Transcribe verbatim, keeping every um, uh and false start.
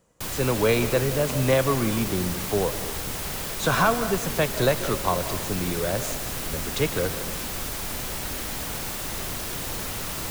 in a way that it has never really been before. So how will this affect electoral politics in the U S, in particular?